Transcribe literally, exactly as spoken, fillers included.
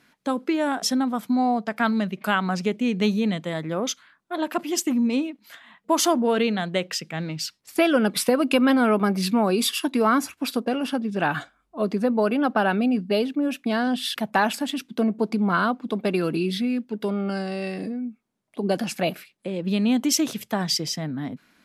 τα οποία σε έναν βαθμό τα κάνουμε δικά μας, γιατί δεν γίνεται αλλιώς, αλλά κάποια στιγμή πόσο μπορεί να αντέξει κανείς. Θέλω να πιστεύω και με έναν ρομαντισμό ίσως ότι ο άνθρωπος στο τέλος αντιδρά. Ότι δεν μπορεί να παραμείνει δέσμιος μιας κατάστασης που τον υποτιμά, που τον περιορίζει, που τον, ε, τον καταστρέφει. Ε, Ευγενία, τι σε έχει φτάσει εσένα?